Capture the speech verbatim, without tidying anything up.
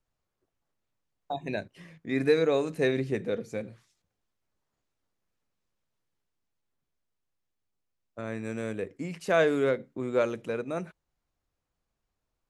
Aynen. Bir de bir oldu. Tebrik ediyorum seni. Aynen öyle. İlk çağ uygar- uygarlıklarından